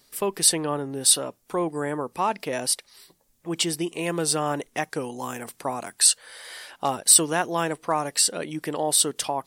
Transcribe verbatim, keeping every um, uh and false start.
focusing on in this uh, program or podcast, which is the Amazon Echo line of products. Uh, so that line of products, uh, you can also talk